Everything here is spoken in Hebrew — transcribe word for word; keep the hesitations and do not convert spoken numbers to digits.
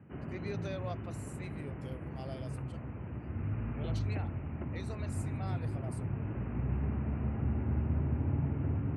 אקטיבי יותר או הפסיבי יותר, ומה עליי לעשות שם? ולשנייה, איזו משימה עליך לעשות?